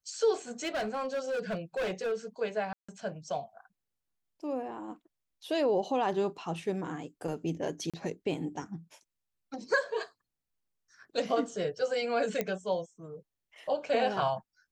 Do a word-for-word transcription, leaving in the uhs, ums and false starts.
素食基本上就是很贵，就是贵在它称重啊。对啊，所以我后来就跑去买隔壁的鸡腿便当。了解，就是因为这个寿司。OK， 好，